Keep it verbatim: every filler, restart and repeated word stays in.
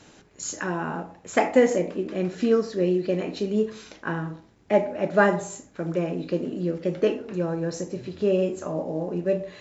uh, sectors and and fields where you can actually uh, ad~ advance from there. You can you can take your your certificates or or even